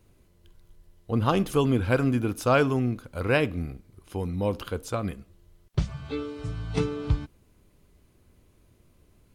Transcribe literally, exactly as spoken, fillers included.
Und heint will mir hören die Erzählung Regen von Mordechai Zanin.